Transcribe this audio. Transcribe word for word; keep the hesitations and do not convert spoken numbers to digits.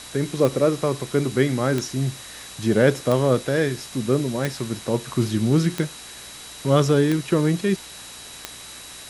tempos atrás eu tava tocando bem mais, assim, direto, tava até estudando mais sobre tópicos de música, mas aí ultimamente é isso.